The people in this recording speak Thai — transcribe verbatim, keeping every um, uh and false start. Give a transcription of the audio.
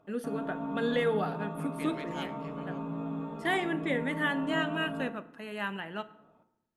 รู้สึกว่าแบบมันเร็วอ่ะแบบฟมันเปลี่ยนไม่ทันึบๆอย่างเงี้ยใช่ไหมแบบใช่มันเปลี่ยนไม่ทันยากมากเคยแบบพยายามหลายรอบ